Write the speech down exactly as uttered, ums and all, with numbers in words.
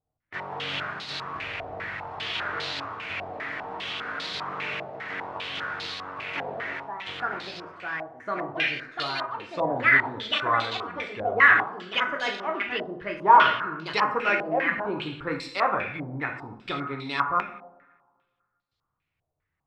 Someone didn't try. Someone didn't try. Yeah, you got to like everything in place. Yeah, you got to like everything in place ever. You nuts and gunga napper.